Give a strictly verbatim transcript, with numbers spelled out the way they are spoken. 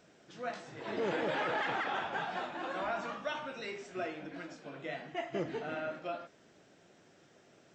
dressing. Now, I have to rapidly explain the principle again, uh, but